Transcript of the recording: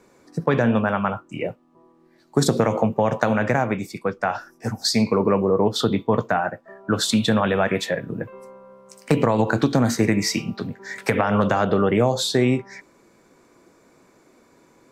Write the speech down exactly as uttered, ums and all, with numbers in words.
che poi dà il nome alla malattia. Questo però comporta una grave difficoltà per un singolo globulo rosso di portare l'ossigeno alle varie cellule e provoca tutta una serie di sintomi che vanno da dolori ossei,